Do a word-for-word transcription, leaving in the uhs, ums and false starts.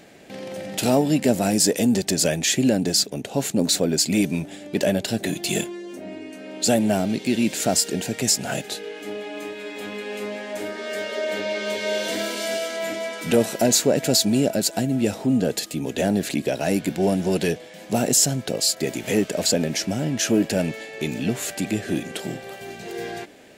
Traurigerweise endete sein schillerndes und hoffnungsvolles Leben mit einer Tragödie. Sein Name geriet fast in Vergessenheit. Doch als vor etwas mehr als einem Jahrhundert die moderne Fliegerei geboren wurde, war es Santos, der die Welt auf seinen schmalen Schultern in luftige Höhen trug.